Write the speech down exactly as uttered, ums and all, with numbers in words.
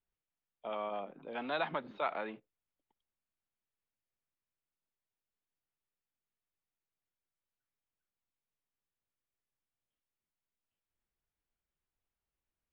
اه، غناها لاحمد السقا دي.